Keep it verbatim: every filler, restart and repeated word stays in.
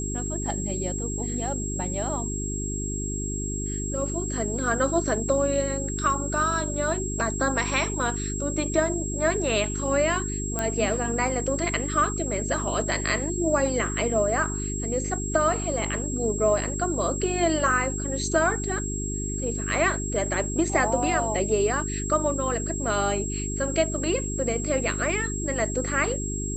Noo Phước Thịnh thì giờ tôi cũng hông nhớ, bà nhớ hông? Noo Phước Thịnh hả? Noo Phước Thịnh tôi không có nhớ bà tên bài hát mà tôi chỉ chớ nhớ nhạc thôi á. Mà dạo gần đây là tôi thấy ảnh hot trên mạng xã hội tại ảnh quay lại rồi á. Hình như sắp tới hay là ảnh vừa rồi ảnh có mở cái live concert á. Thì phải á, tại, tại biết sao tôi biết không? Tại Ồ! vì á có Mono làm khách mời, xong cái tôi biết, tôi để theo dõi á nên là tôi thấy.